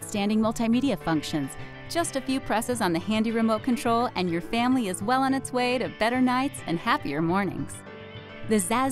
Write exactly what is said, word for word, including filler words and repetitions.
standing multimedia functions. Just a few presses on the handy remote control and your family is well on its way to better nights and happier mornings. The Zazz